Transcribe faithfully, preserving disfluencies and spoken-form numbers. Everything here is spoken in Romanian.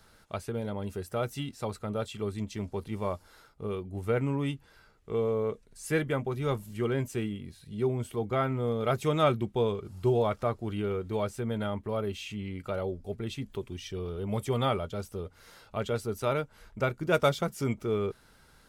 asemenea manifestații, s-au scandat și lozinci împotriva uh, guvernului. Uh, Serbia împotriva violenței e un slogan uh, rațional după două atacuri uh, de o asemenea amploare și care au copleșit totuși uh, emoțional această, această țară, dar cât de atașați sunt uh,